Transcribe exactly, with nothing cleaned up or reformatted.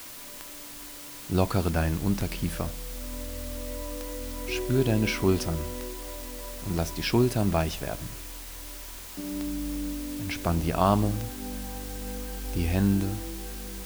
Lockere deinen Unterkiefer. Spür deine Schultern und lass die Schultern weich werden. Entspann die Arme, die Hände